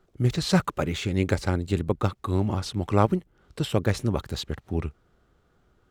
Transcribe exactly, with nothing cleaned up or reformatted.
مےٚ چھےٚ سخ پریشانی گژھان ییٚلہ بہٕ کانٛہہ کٲم آسہٕ مۄکلاوٕنۍ تہٕ سۄ گژھِ نہٕ وقتس پیٹھ پوٗرٕ۔